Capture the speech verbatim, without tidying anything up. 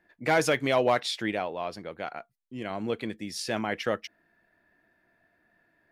guys like me, I'll watch Street Outlaws and go, God, you know, I'm looking at these semi truck